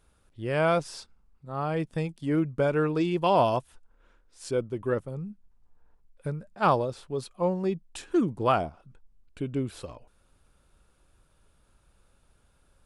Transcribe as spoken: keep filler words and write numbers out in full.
"Yes, I think you'd better leave off," said the Gryphon, and Alice was only too glad to do so.